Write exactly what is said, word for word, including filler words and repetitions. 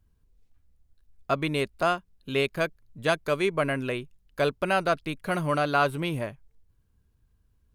ਅਭਿਨੇਤਾ, ਲੇਖਕ ਜਾਂ ਕਵੀ ਬਣਨ ਲਈ ਕਲਪਨਾ ਦਾ ਤੀਖਣ ਹੋਣਾ ਲਾਜ਼ਮੀ ਹੈ.